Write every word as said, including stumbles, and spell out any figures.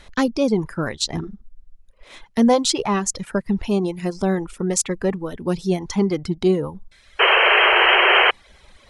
I did encourage him. And then she asked if her companion had learned from Mister Goodwood what he intended to do.